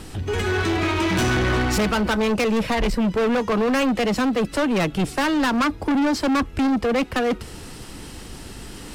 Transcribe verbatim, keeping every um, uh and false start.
Sepan también que Líjar es un pueblo con una interesante historia, quizás la más curiosa, más pintoresca de